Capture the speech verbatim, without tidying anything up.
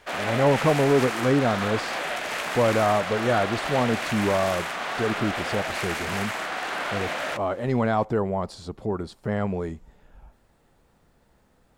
And I know we're coming a little bit late on this, but uh, but yeah, I just wanted to uh, dedicate this episode to him. And if uh, anyone out there wants to support his family,